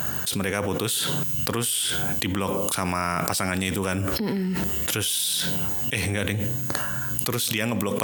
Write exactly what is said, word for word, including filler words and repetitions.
Terus mereka putus, terus diblok sama pasangannya itu kan. Mm-mm. Terus eh enggak ding. Terus dia ngeblok